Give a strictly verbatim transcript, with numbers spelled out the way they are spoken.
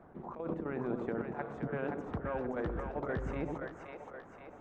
How to reduce your tax bills or weight overseas?